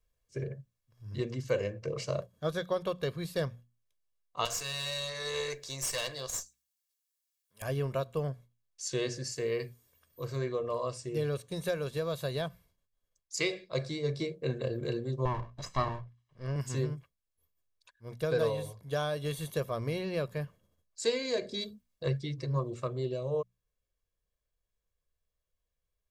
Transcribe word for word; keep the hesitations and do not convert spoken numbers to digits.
Sí, Ujú. bien diferente, o sea, ¿Hace cuánto te fuiste? hace quince años. Hay un rato. Sí, sí, sí. Por eso digo, no, De sí. los quince los llevas allá. Sí, aquí, aquí, en el, el mismo estado. Sí, Ujú. ¿Qué onda? ¿Ya, pero ya ya hiciste familia o qué? sí, aquí, aquí tengo a mi familia ahora.